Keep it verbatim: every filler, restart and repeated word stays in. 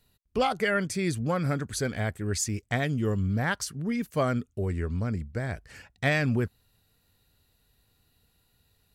Block guarantees one hundred percent accuracy and your max refund or your money back. And with